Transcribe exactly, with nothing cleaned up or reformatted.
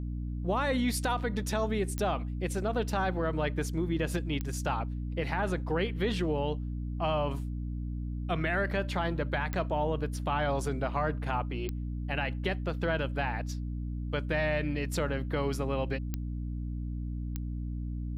Why are you stopping to tell me it's dumb? It's another time where I'm like, this movie doesn't need to stop. It has a great visual of America trying to back up all of its files into hard copy, and I get the threat of that, but then it sort of goes a little bit